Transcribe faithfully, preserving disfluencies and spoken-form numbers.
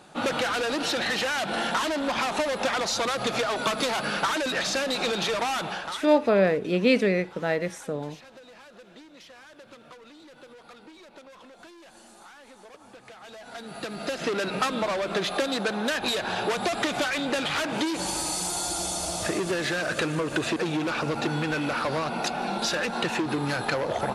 على لبس الحجاب، على المحافظة على الصلاة في أوقاتها، على الإحسان إلى الجيران. 추억을 얘기해줘야겠구나 이랬어. أن تمتثل الأمر وتجتنب النهي وتقف عند الحد. فإذا جاءك الموت في أي لحظة من اللحظات سعدت في دنياك وأخرى.